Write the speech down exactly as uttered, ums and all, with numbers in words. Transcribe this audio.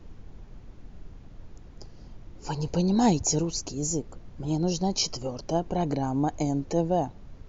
вы не понимаете русский язык, мне нужна четвертая программа эн тэ вэ